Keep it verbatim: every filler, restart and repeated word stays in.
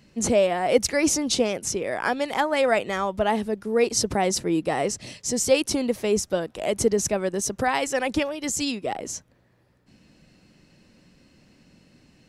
Hey, it's Grayson Chance here. I'm in L A right now, but I have a great surprise for you guys. So stay tuned to Facebook to discover the surprise, and I can't wait to see you guys.